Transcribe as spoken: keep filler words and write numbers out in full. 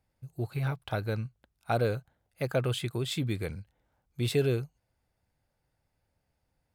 उखैहाब थागोन आरो एकादशीखौ सिबिगोन, बिसोरो